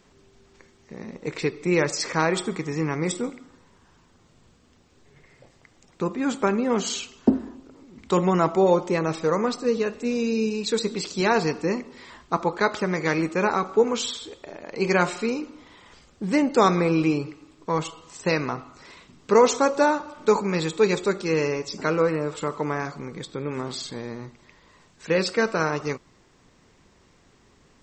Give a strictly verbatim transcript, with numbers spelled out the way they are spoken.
εξαιτίας της χάρης του και της δύναμής του, το οποίο σπανίως τολμώ να πω ότι αναφερόμαστε, γιατί ίσως επισκιάζεται από κάποια μεγαλύτερα, από όμως η Γραφή δεν το αμελεί ως θέμα. Πρόσφατα το έχουμε ζεστό, γι' αυτό και έτσι καλό είναι όσο ακόμα έχουμε και στο νου μας ε, φρέσκα τα γεγονότα